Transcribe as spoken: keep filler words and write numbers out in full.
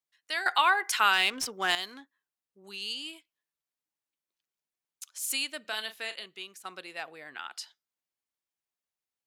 There are times when we see the benefit in being somebody that we are not.